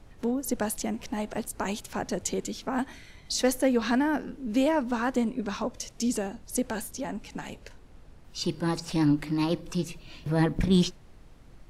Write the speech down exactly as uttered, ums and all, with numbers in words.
wo Sebastian Kneipp als Beichtvater tätig war. Schwester Johanna, wer war denn überhaupt dieser Sebastian Kneipp? Sebastian Kneipp, das war Priester